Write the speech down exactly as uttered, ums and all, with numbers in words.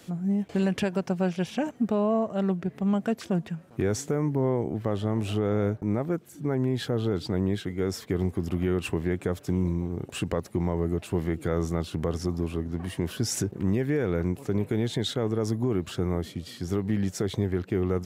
No nie? Dlaczego towarzyszę? Bo lubię pomagać ludziom. Jestem, bo uważam, że nawet najmniejsza rzecz, najmniejszy gest w kierunku drugiego człowieka, w tym przypadku małego człowieka, znaczy bardzo dużo. Gdybyśmy wszyscy niewiele, to niekoniecznie trzeba od razu góry przenosić, zrobili coś niewielkiego dla